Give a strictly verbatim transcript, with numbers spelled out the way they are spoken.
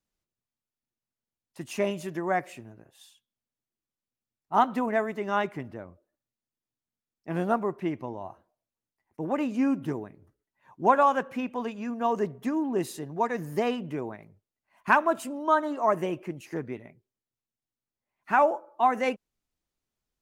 to change the direction of this. I'm doing everything I can do. And a number of people are. But what are you doing? What are the people that you know that do listen? What are they doing? How much money are they contributing? How are they